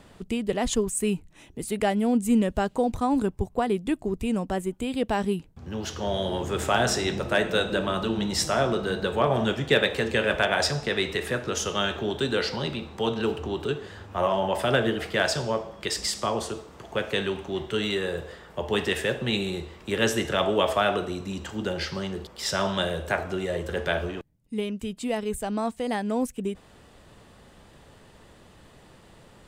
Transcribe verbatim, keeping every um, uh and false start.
côté de la chaussée. M. Gagnon dit ne pas comprendre pourquoi les deux côtés n'ont pas été réparés. Nous, ce qu'on veut faire, c'est peut-être demander au ministère là, de, de voir. On a vu qu'il y avait quelques réparations qui avaient été faites là, sur un côté de chemin, puis pas de l'autre côté. Alors, on va faire la vérification, voir qu'est-ce qui se passe, là, pourquoi que l'autre côté n'a euh, pas été fait, mais il reste des travaux à faire, là, des, des trous dans le chemin là, qui semblent tarder à être réparés. Le M T Q a récemment fait l'annonce qu'il est